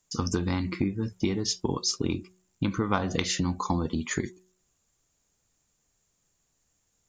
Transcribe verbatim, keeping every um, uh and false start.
of the Vancouver Theatre Sports League improvisational comedy troupe.